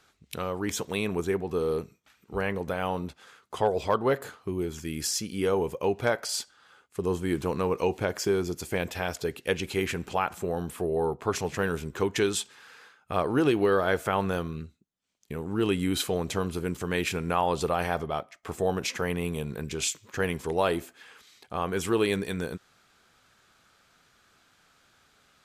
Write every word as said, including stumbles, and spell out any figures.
uh, recently and was able to wrangle down Carl Hardwick, who is the C E O of OPEX. For those of you who don't know what OPEX is, it's a fantastic education platform for personal trainers and coaches. Uh, really where I found them, you know, really useful in terms of information and knowledge that I have about performance training and, and just training for life, um, is really in, in the